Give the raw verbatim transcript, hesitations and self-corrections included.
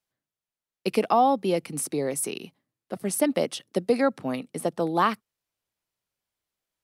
It could all be a conspiracy, but for Simpich, the bigger point is that the lack